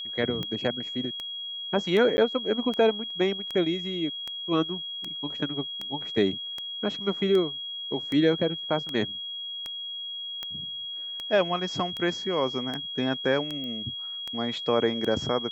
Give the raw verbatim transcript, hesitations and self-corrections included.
Eu quero deixar meus filhos... Assim, eu, eu, sou, eu me considero muito bem, muito feliz e atuando e conquistando o que eu conquistei. Acho que meu filho ou filha eu quero que faça o mesmo. É uma lição preciosa, né? Tem até um, uma história engraçada